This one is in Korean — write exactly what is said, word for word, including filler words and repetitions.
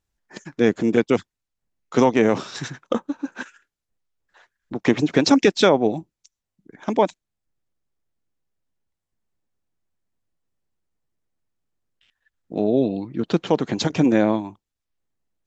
네, 근데 좀 그러게요. 뭐 괜- 괜찮겠죠, 뭐. 한번 오, 요트 투어도 괜찮겠네요.